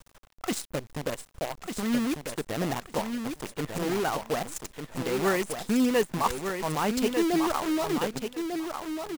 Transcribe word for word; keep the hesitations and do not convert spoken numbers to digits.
I spent the best part of three weeks with them in that gauntlet system hole out west, and they were as keen as mustard on my taking them round London.